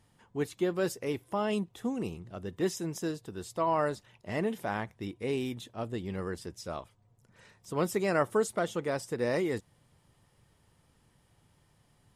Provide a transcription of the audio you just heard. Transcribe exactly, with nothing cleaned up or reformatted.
which give us a fine-tuning of the distances to the stars and, in fact, the age of the universe itself. So once again, our first special guest today is